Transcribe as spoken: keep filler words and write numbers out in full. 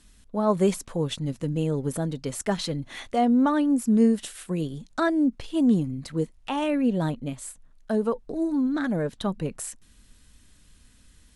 While this portion of the meal was under discussion, their minds moved free, unpinioned with airy lightness, over all manner of topics.